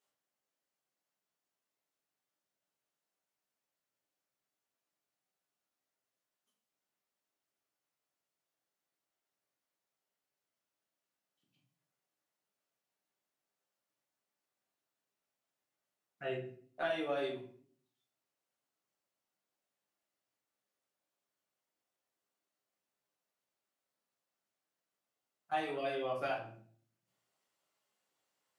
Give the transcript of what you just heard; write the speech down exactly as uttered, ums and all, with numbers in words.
ايوه ايوه ايوه. ايوه ايوه فاهم.